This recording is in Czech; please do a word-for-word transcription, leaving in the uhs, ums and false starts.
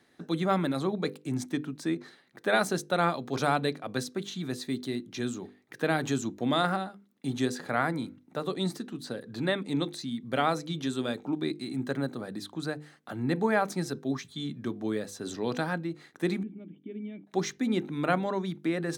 Podíváme na zoubek instituci, která se stará o pořádek a bezpečí ve světě jazzu, která jazzu pomáhá i jazz chrání. Tato instituce dnem i nocí brázdí jazzové kluby i internetové diskuze a nebojácně se pouští do boje se zlořády, kteří by snad chtěli nějak pošpinit mramorový piedest